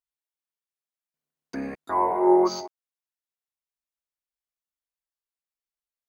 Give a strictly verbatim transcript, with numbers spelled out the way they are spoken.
Pickles.